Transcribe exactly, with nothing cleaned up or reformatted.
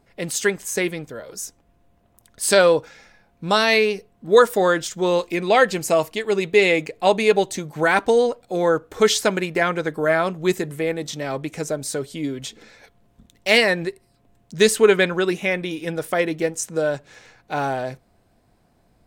and strength saving throws. So my Warforged will enlarge himself, get really big. I'll be able to grapple or push somebody down to the ground with advantage now because I'm so huge. And this would have been really handy in the fight against the uh,